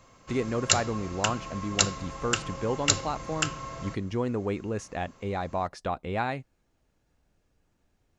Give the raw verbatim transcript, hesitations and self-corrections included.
To get notified when we launch and be one of the first to build on the platform, you can join the waitlist at A I box dot A I.